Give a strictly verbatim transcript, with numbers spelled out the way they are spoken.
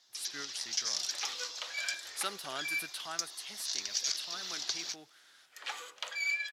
spiritually dry. Sometimes it's a time of testing, a time when people